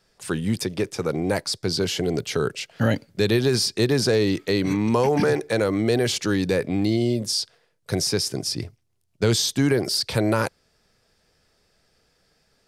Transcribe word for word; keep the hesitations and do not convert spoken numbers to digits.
for you to get to the next position in the church. Right. That it is it is a a moment and a ministry that needs consistency. Those students cannot